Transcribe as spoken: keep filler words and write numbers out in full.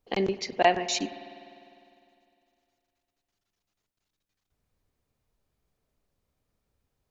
I need to buy my sheep.